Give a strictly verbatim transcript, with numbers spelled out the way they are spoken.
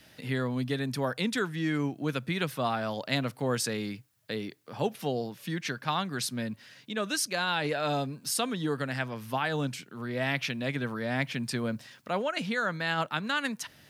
here when we get into our interview with a pedophile and, of course, a a hopeful future congressman. You know, this guy, um, some of you are going to have a violent reaction, negative reaction to him, but I want to hear him out. I'm not entirely